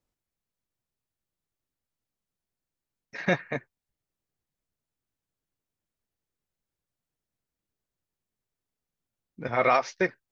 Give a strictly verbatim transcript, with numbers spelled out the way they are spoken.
हाँ, रास्ते